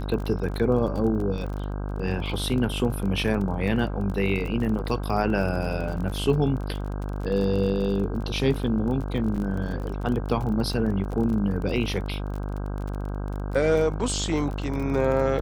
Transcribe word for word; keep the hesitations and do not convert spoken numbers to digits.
كبت الذاكرة أو حاسين نفسهم في مشاعر معينة أو مضيقين النطاق على نفسهم. أنت شايف إن ممكن الحل بتاعهم مثلا يكون بأي شكل؟ آه بص يمكن آه